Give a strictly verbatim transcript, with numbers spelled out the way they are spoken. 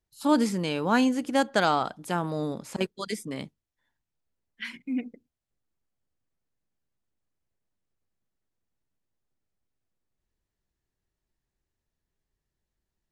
そうですね。ワイン好きだったら、じゃあもう最高ですね。